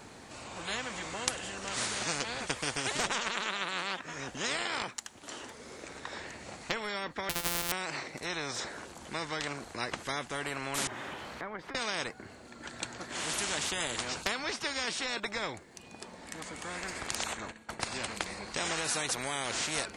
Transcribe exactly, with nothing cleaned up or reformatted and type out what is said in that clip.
Well, damn, if you much, it might be yeah! Here we are, party night. It is motherfucking like five thirty in the morning. And we're still at it. We still got shad, yo. And we still got shad to go. You want some crackers? No. Yeah. Tell me this ain't some wild shit.